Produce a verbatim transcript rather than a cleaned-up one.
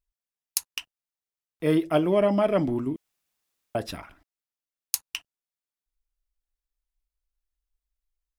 Ei alwora mar Rambulu rachar.